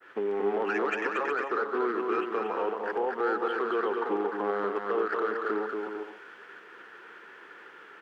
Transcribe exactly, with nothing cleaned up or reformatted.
Możliwości pracy, które były już zresztą od połowy zeszłego roku, zostały w końcu